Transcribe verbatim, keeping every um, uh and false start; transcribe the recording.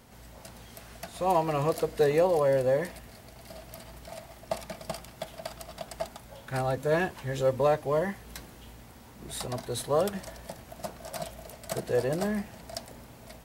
So I'm going to hook up the yellow wire there. Kind of like that. Here's our black wire. Loosen up this lug. Put that in there.